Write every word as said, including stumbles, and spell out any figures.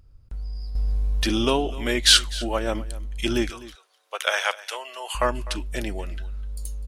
The law makes who I am illegal, but I have done no harm to anyone.